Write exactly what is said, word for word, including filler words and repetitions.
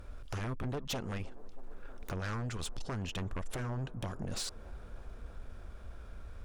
I opened it gently. The lounge was plunged in profound darkness.